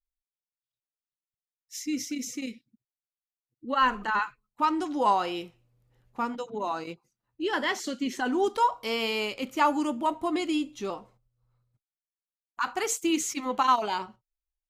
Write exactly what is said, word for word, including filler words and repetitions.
Sì, sì, sì. Guarda, quando vuoi, quando vuoi. Io adesso ti saluto e, e ti auguro buon pomeriggio. A prestissimo, Paola.